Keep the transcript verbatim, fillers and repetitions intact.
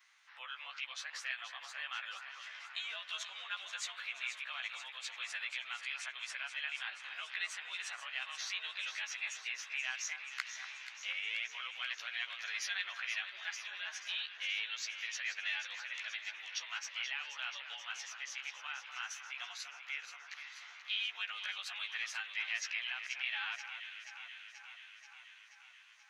por motivos externos, vamos a llamarlo, y otros como una mutación genética, ¿vale? Como consecuencia de que el manto y el saco visceral del animal no crecen muy desarrollados, sino que lo que hacen es estirarse. Eh, por lo cual esto genera contradicciones, nos genera unas dudas y eh, nos interesaría tener algo genéticamente mucho más elaborado o más específico, más, más digamos, interno. Y bueno, otra cosa muy interesante es que la primera